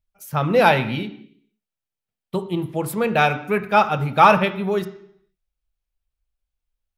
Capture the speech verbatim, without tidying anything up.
सामने आएगी तो इन्फोर्समेंट डायरेक्टरेट का अधिकार है कि वो इस